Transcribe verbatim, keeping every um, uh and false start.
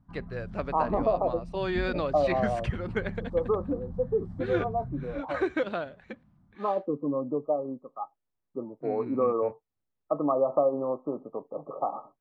つけて食べたりは、まあ、そういうのはしますけどね。そうですね。それはなしで、はい。まあ、あとその魚介とかでもこう、いろいろ、あとまあ野菜のスープ取ったりとか、